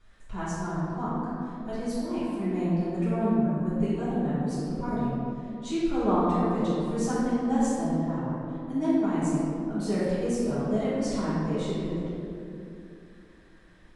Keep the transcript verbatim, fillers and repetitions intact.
Past nine o'clock, but his wife remained in the drawing room with the other members of the party. She prolonged her vigil for something less than an hour, and then rising, observed to Isabel that it was time they should